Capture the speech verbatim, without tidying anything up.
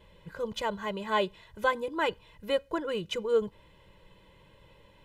không trăm hai mươi hai và nhấn mạnh việc Quân ủy Trung ương